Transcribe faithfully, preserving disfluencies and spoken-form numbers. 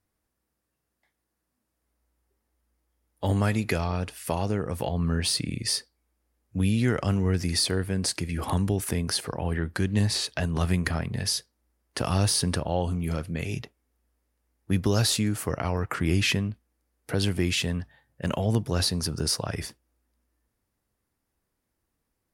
Almighty God, Father of all mercies, we, your unworthy servants, give you humble thanks for all your goodness and loving kindness to us and to all whom you have made. We bless you for our creation, preservation, and all the blessings of this life.